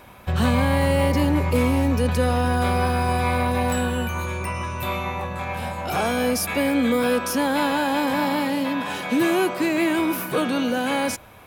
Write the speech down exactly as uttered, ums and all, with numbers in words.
Hiding in the dark, I spend my time looking for the last